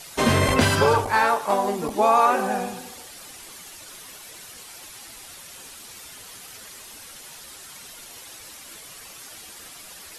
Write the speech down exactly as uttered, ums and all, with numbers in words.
Go out on the water.